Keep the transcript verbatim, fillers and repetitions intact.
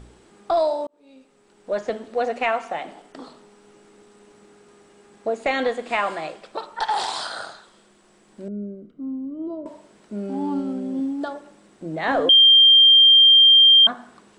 Oh. What's a, what's a cow say? What sound does a cow make? Mm. No. Mm. No. No.